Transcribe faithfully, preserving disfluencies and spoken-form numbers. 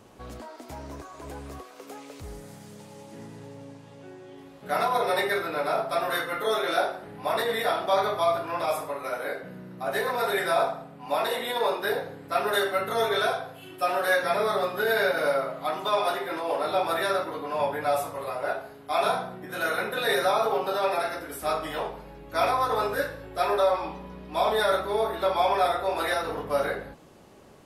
கணவர் நினைக்கிறது என்னன்னா தன்னுடைய பெற்றோர்களை மனைவி அன்பாக பாத்துக்கணும்னு ஆசைப்படுறாரு. அதே மாதிரிதான் மனைவியும் வந்து தன்னுடைய பெற்றோர்களை தன்னுடைய கணவர் வந்து அன்பா மதிக்கணும், நல்ல மரியாதை கொடுக்கணும் அப்படின்னு ஆசைப்படுறாங்க. ஆனா இதுல ரெண்டுல ஏதாவது ஒண்ணுதான் நடக்கிறதுக்கு சாத்தியம். கணவர் வந்து தன்னோட மாமியாருக்கோ இல்ல மாமனாருக்கோ மரியாதை கொடுப்பாரு.